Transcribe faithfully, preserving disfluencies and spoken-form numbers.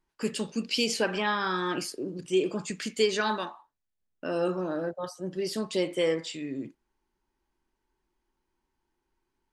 que ton coup de pied soit bien, ou tes- quand tu plies tes jambes euh, dans une position, tu, étais- tu